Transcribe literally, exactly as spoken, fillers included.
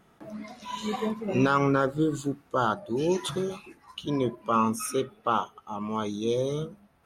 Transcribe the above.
N'en avez-vous pas d'autres qui ne pensaient pas à moi hier?